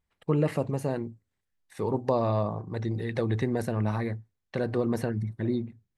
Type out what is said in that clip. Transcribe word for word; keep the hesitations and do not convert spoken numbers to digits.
تكون لفت مثلا في اوروبا، مدين دولتين مثلا ولا حاجه، ثلاث دول مثلا في الخليج.